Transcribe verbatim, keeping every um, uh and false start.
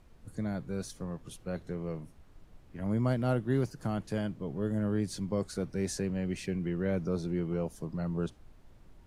looking at this from a perspective of, you know, we might not agree with the content, but we're going to read some books that they say maybe shouldn't be read. Those of you available for members,